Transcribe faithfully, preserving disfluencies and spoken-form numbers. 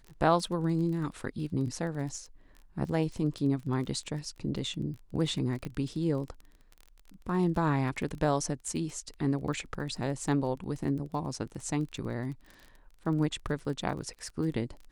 The bells were ringing out for evening service. I lay thinking of my distressed condition, wishing I could be healed. By and by, after the bells had ceased, and the worshippers had assembled within the walls of the sanctuary, from which privilege I was excluded,